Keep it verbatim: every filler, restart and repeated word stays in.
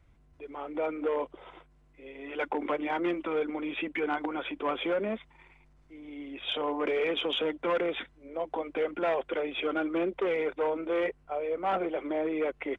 demandando eh, el acompañamiento del municipio en algunas situaciones, y sobre esos sectores no contemplados tradicionalmente es donde, además de las medidas que